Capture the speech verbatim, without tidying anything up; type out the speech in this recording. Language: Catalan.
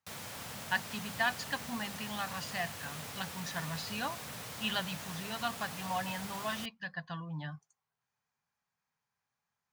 Activitats que fomentin la recerca, la conservació i la difusió del patrimoni etnològic de Catalunya.